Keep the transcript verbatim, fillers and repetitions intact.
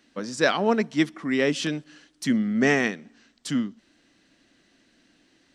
He said, I want to give creation to man, to